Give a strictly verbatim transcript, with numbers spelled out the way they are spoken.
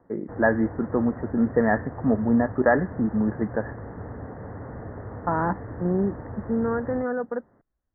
eh, las disfruto mucho, se me hacen como muy naturales y muy ricas. Ah, sí, no he tenido la oportunidad